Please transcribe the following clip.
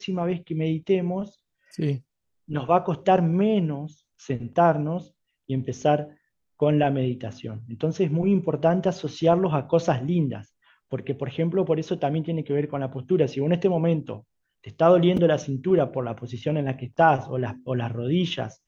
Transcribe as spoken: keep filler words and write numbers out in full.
próxima vez que meditemos, sí, nos va a costar menos sentarnos y empezar con la meditación. Entonces es muy importante asociarlos a cosas lindas, porque por ejemplo, por eso también tiene que ver con la postura. Si vos en este momento te está doliendo la cintura por la posición en la que estás, o las, o las rodillas,